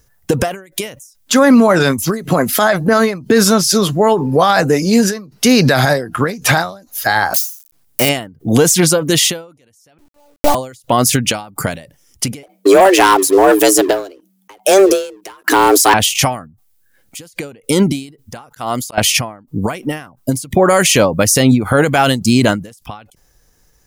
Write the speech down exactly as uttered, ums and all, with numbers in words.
the better it gets. Join more than three point five million businesses worldwide that use Indeed to hire great talent fast. And listeners of this show get a seven dollars sponsored job credit to get your jobs more visibility at Indeed.com slash charm. Just go to Indeed.com slash charm right now and support our show by saying you heard about Indeed on this podcast.